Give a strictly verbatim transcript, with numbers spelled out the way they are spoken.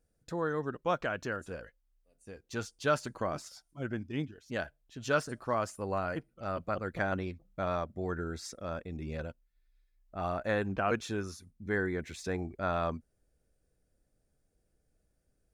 Tory over to Buckeye territory. That's it. Just just across. Might have been dangerous. Yeah, just across the line, uh, Butler County uh, borders, uh, Indiana, uh, and which is very interesting. Um,